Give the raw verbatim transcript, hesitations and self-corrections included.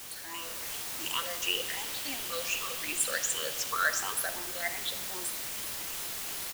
time, the energy, and the emotional resources for ourselves that we learn in those